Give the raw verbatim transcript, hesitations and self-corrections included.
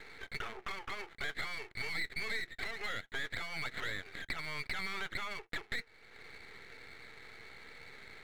Go, go, go. Let's go. Move it, move it. Forward. Let's go, my friend. Come on, come on, let's go.